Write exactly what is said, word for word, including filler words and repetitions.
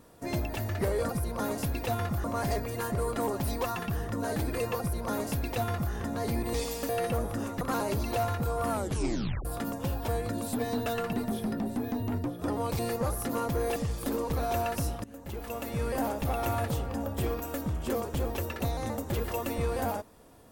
Girl, you see my speaker. I'm a Emmy, I don't know Tiwa. Now you dey bust in my speaker. Now you dey know I'm a healer. No I do. Ready to spend on a bitch. I'ma give us my bread. So classy. You for me, oh yeah, party. Jo, jo, jo. You for me, oh yeah.